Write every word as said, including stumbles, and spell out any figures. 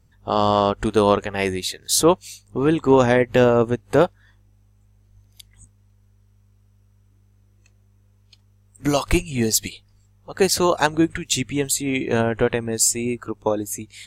uh, to the organization. So we will go ahead uh, with the blocking U S B. Okay, so I'm going to G P M C dot M S C uh, group policy